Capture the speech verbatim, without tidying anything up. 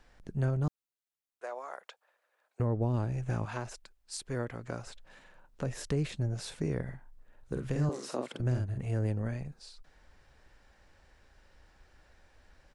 that know not thou art, nor why thou hast, spirit august, thy station in the sphere that veils itself to men in alien rays.